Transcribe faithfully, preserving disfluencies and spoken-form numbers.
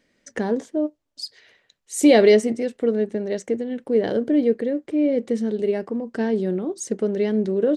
Descalzos. Sí, habría sitios por donde tendrías que tener cuidado, pero yo creo que te saldría como callo, ¿no? Se pondrían duros